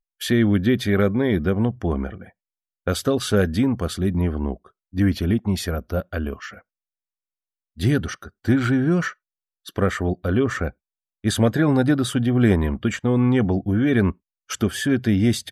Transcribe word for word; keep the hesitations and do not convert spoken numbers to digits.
Все его дети и родные давно померли. Остался один последний внук, девятилетний сирота Алеша. — Дедушка, ты живешь? — спрашивал Алеша и смотрел на деда с удивлением, точно он не был уверен, что все это есть